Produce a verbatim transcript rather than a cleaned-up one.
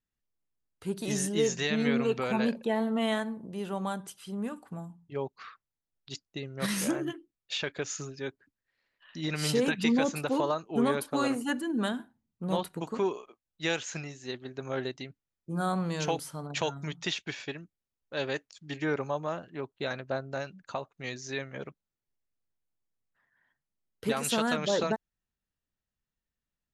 Peki İz, izleyemiyorum izlediğinde böyle. komik gelmeyen bir romantik film yok mu? Yok. Ciddiyim yok yani. Şakasız yok. yirminci Şey, The dakikasında Notebook, falan The Notebook'u uyuyakalarım. izledin mi? Notebook'u. Notebook'u yarısını izleyebildim, öyle diyeyim. İnanmıyorum Çok sana çok ya. müthiş bir film. Evet biliyorum ama yok yani, benden kalkmıyor, izleyemiyorum. Peki Yanlış sana ben, hatırlamıyorsam